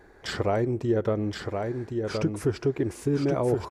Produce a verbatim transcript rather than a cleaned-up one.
schreien die ja dann, schreien die ja Stück dann für Stück in Filme Stück auch